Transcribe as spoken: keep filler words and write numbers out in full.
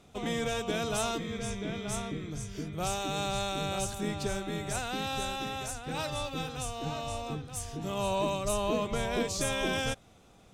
میره دلم وقتی که میگم کربلا آرامشه